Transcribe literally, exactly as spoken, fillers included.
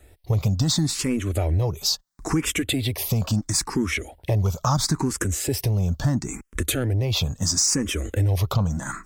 When conditions change without notice, quick strategic thinking is crucial, and with obstacles consistently impending, determination is essential in overcoming them.